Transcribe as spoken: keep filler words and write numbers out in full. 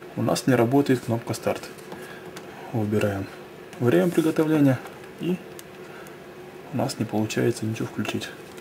у нас не работает кнопка старт. Выбираем время приготовления, и у нас не получается ничего включить.